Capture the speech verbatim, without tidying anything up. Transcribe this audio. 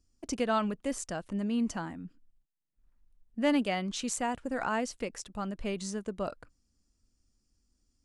to get on with this stuff in the meantime. Then again she sat with her eyes fixed upon the pages of the book.